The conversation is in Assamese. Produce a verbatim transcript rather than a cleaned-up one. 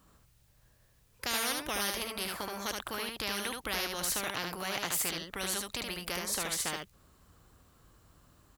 কাৰণ পৰাধীন দেশসমূহতকৈ তেওঁলোক প্ৰায় বছৰ আগুৱাই আছিল প্ৰযুক্তি বিজ্ঞান চৰ্চাত।